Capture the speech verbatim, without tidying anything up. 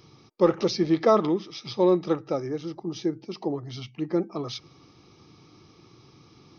Per classificar-los se solen tractar diversos conceptes com el que s'expliquen a la següent.